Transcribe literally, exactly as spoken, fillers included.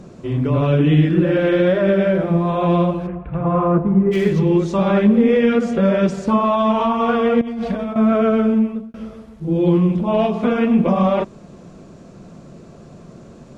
In Galiläa tat Jesus sein erstes Zeichen und offenbart